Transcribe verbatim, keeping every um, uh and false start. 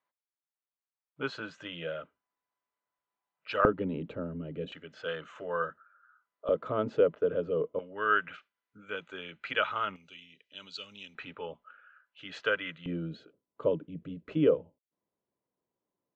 This is the uh, jargony term, I guess you could say, for a concept that has a, a word that the Pirahan, the Amazonian people he studied, use called Ibipio.